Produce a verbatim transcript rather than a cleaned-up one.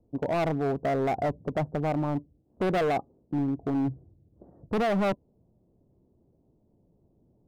niin kuin arvuutella, että tästä varmaan todella, niin kuin, todella helppo